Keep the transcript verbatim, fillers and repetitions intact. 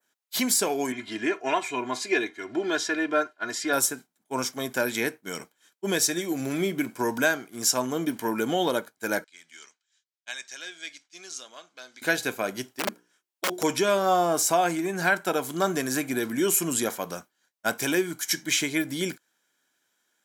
kimse o ilgili ona sorması gerekiyor. Bu meseleyi ben hani siyaset konuşmayı tercih etmiyorum. Bu meseleyi umumi bir problem, insanlığın bir problemi olarak telakki ediyorum. Yani Tel Aviv'e gittiğiniz zaman ben birkaç defa gittim. O koca sahilin her tarafından denize girebiliyorsunuz Yafa'dan. Yani Tel Aviv küçük bir şehir değil.